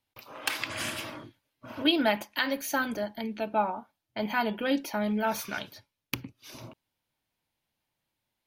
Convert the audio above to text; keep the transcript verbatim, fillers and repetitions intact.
We met Alexander and the bar and had a great time last night.